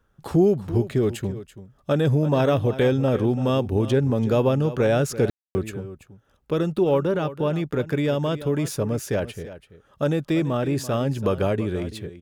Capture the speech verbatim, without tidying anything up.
ખૂબ ભૂખ્યો છું અને હું મારા હોટલના રૂમમાં ભોજન મંગાવવાનો પ્રયાસ કરી રહ્યો છું, પરંતુ ઓર્ડર આપવાની પ્રક્રિયામાં થોડી સમસ્યા છે અને તે મારી સાંજ બગાડી રહી છે.